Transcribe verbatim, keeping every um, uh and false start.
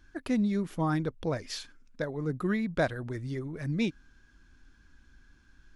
Where can you find a place that will agree better with you and me?